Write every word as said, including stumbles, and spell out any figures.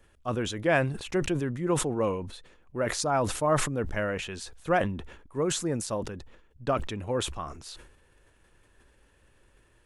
Others again, stripped of their beautiful robes, were exiled far from their parishes, threatened, grossly insulted, ducked in horse ponds.